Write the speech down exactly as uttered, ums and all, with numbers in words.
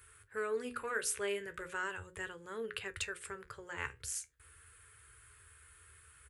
Her only course lay in the bravado that alone kept her from collapse.